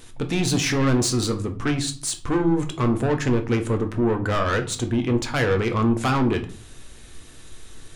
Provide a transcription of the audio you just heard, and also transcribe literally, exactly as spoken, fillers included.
But these assurances of the priests proved, unfortunately for the poor guards, to be entirely unfounded.